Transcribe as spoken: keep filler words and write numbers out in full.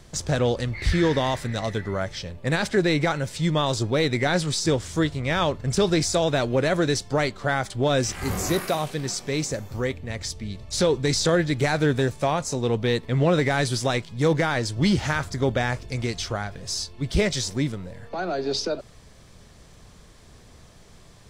pedal and peeled off in the other direction. And after they had gotten a few miles away, the guys were still freaking out until they saw that whatever this bright craft was, it zipped off into space at breakneck speed. So they started to gather their thoughts a little bit, and one of the guys was like, yo guys, we have to go back and get Travis. We can't just leave him there. Fine, I just said